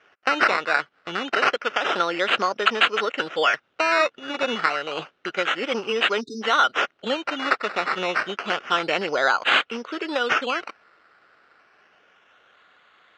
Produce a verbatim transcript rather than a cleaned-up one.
I'm Sandra, and I'm just the professional your small business was looking for. But you didn't hire me, because you didn't use LinkedIn Jobs. LinkedIn has professionals you can't find anywhere else, including those who aren't